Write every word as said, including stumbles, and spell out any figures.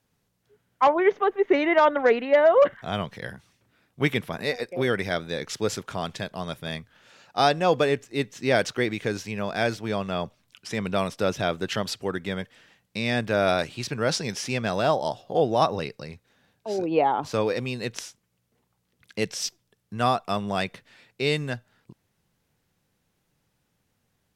Are we supposed to be saying it on the radio? I don't care. We can find it. Okay. We already have the explicit content on the thing. Uh, no, but it's it's yeah, it's great because, you know, as we all know, Sam Adonis does have the Trump supporter gimmick, and uh, he's been wrestling in C M L L a whole lot lately. Oh so, yeah. So I mean, it's it's not unlike in